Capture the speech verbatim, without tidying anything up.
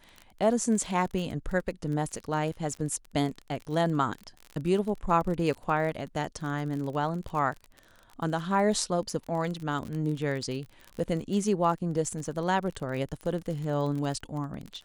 Edison's happy and perfect domestic life has been spent at Glenmont, a beautiful property acquired at that time in Llewellyn Park, on the higher slopes of Orange Mountain, New Jersey, within easy walking distance of the laboratory at the foot of the hill in West Orange.